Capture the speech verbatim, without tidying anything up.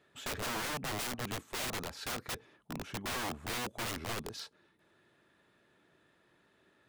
se reuniu do lado de fora da cerca quando chegou ao voo com ajudas.